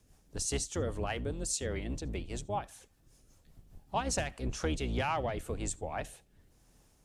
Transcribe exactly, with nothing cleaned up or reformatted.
the sister of Laban the Syrian, to be his wife. Isaac entreated Yahweh for his wife,